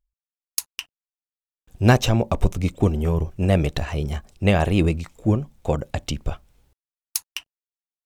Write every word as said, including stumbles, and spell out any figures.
Nachamo apoth gi kuon nyoro, ne mit ahinya. Ne ariwe gi kuon kod atipa.